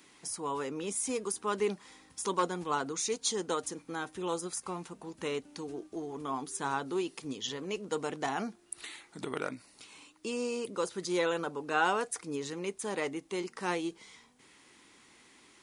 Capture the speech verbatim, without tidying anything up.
su ove emisije gospodin Slobodan Vladušić, docent na Filozofskom fakultetu u Novom Sadu i književnik. Dobar dan. Dobar dan. I gospođa Jelena Bogavac, književnica, rediteljka i